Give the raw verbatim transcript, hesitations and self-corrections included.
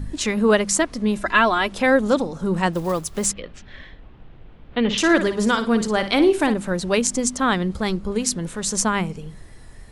The teacher who had accepted me for ally cared little who had the world's biscuits, and assuredly was not going to let any friend of hers waste his time in playing policeman for society.